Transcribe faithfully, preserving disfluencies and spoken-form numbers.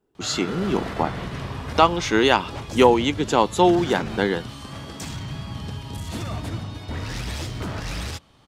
行有关。当时呀，有一个叫邹衍的人，